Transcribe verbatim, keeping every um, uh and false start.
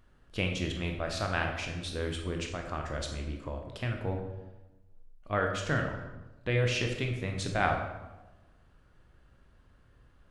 Changes made by some actions, those which by contrast may be called mechanical, are external. They are shifting things about.